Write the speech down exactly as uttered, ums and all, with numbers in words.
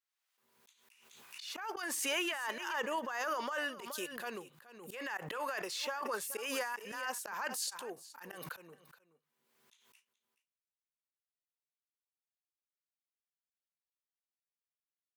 Shagon siyayya na Ado Bayero Mall da ke Kano yana daura da shagon siyayya na Sahad Store a nan Kano.